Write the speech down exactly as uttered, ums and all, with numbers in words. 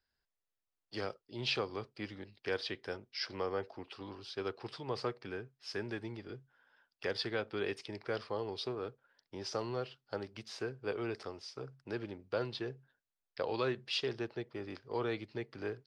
Ya inşallah bir gün gerçekten şunlardan kurtuluruz ya da kurtulmasak bile senin dediğin gibi gerçek hayat böyle etkinlikler falan olsa da insanlar hani gitse ve öyle tanışsa ne bileyim bence ya olay bir şey elde etmek bile değil. Oraya gitmek bile